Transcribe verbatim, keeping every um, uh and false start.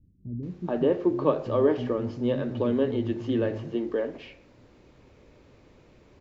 are there food courts or restaurants near Employment Agency Licensing Branch?